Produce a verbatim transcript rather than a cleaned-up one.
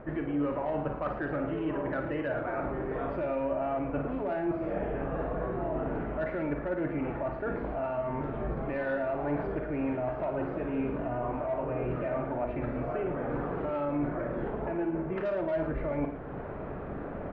a view of all of the clusters on G that we have data about. So um, the blue lines are showing the Proto-Genie cluster. Um, they're uh, links between uh, Salt Lake City um, all the way down to Washington, D C. Um, and then these other lines are showing